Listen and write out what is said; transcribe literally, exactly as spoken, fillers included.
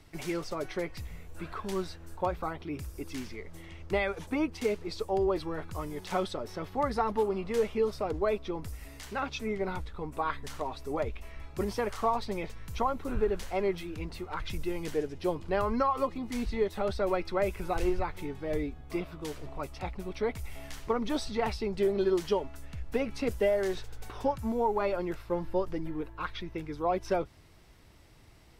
and hillside tricks because, quite frankly, it's easier. Now, a big tip is to always work on your toe sides. So for example, when you do a hillside wake jump, naturally you're gonna have to come back across the wake. But instead of crossing it, try and put a bit of energy into actually doing a bit of a jump. Now, I'm not looking for you to do a toe side wake to wake because that is actually a very difficult and quite technical trick, but I'm just suggesting doing a little jump. Big tip there is put more weight on your front foot than you would actually think is right. So